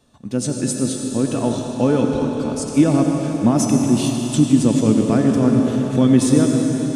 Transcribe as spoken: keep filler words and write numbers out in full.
Und deshalb ist das heute auch euer Podcast. Ihr habt maßgeblich zu dieser Folge beigetragen. Ich freue mich sehr.